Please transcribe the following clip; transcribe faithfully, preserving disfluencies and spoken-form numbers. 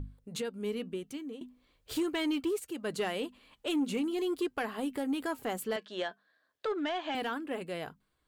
जब मेरे बेटे ने ह्यूमैनिटीज के बजाय इंजीनियरिंग की पढ़ाई करने का फैसला किया तो मैं हैरान रह गया।